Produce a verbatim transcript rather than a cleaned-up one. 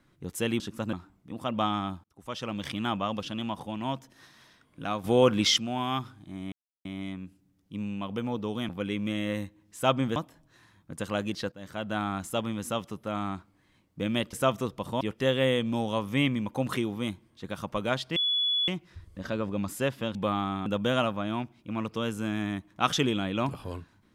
יוצא לי שקצת, במיוחד בתקופה של המכינה, בארבע שנים האחרונות, לעבוד, לשמוע, עם הרבה מאוד הורים, אבל עם סבים וסבתות, וצריך להגיד שאתה אחד הסבים וסבתות, באמת, סבתות פחות, יותר מעורבים ממקום חיובי, שככה פגשתי. דרך אגב, גם הספר, מדבר עליו היום, אם אני לא טועה, זה אח שלי לי, לא? נכון.